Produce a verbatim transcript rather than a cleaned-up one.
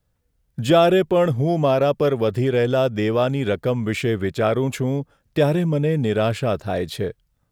જ્યારે પણ હું મારા પર વધી રહેલા દેવાની રકમ વિશે વિચારું છું, ત્યારે મને નિરાશા થાય છે.